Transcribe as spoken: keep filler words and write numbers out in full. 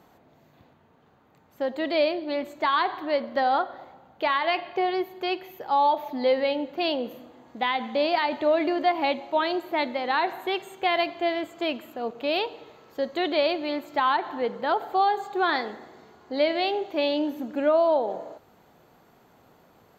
So today we will start with the characteristics of living things. That day I told you the head points that there are six characteristics. Okay. So today we will start with the first one. Living things grow.